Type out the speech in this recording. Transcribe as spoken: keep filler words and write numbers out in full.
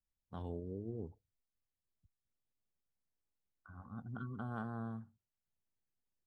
โอ้โหอ่าอ่าอ่าอ่า